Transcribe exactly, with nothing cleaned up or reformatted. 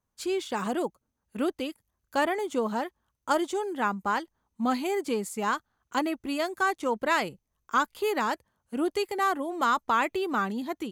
પછી શાહરૂખ, હૃતિક, કરણ જોહર, અર્જુન રામપાલ, મહેર જેસિયા અને પ્રિયંકા ચોપરાએ આખી રાત હૃતિકના રૂમમાં પાર્ટી માણી હતી.